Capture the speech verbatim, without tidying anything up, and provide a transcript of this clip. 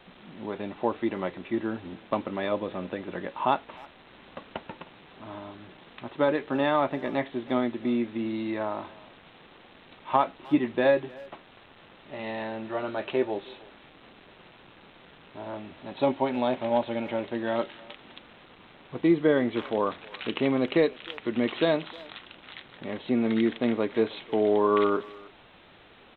within four feet of my computer and bumping my elbows on things that are get hot. Um, that's about it for now. I think that next is going to be the uh, hot heated bed and running my cables. Um, at some point in life, I'm also going to try to figure out what these bearings are for. If they came in the kit, it would make sense. And I've seen them use things like this for